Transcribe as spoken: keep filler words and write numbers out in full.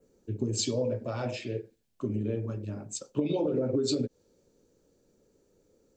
coesione, pace, come dire, uguaglianza. Promuovere la coesione